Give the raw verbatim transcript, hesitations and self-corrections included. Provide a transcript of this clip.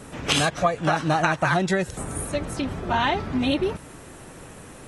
Not quite, not, not, not the hundredth. sixty-five, maybe?